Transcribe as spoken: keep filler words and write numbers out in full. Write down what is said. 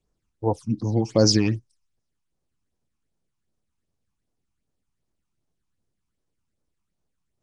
Vou, vou fazer.